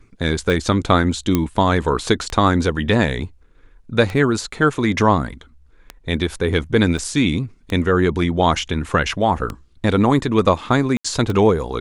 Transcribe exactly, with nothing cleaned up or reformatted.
as they sometimes do five or six times every day, the hair is carefully dried, and if they have been in the sea, invariably washed in fresh water, and anointed with a highly scented oil